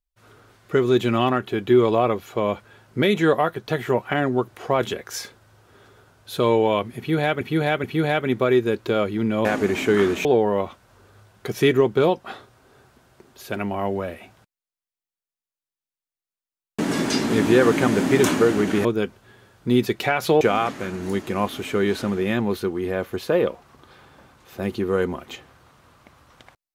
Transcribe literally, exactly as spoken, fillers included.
Privilege and honor to do a lot of uh, major architectural ironwork projects. So uh, if you have if you have if you have anybody that uh, you know, happy to show you the or a cathedral built, send them our way. If you ever come to Petersburg, we'd be that needs a castle shop, and we can also show you some of the animals that we have for sale. Thank you very much.